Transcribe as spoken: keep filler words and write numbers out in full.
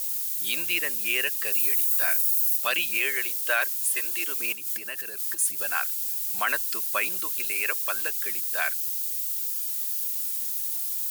இந்திரன் ஏறக் கரியளித்தார். பரி ஏழளித்தார் செந்திருமேனின் தினகரற்கு சிவனார். மணத்து பைந்துகிலேற பல்லக்களித்தார்.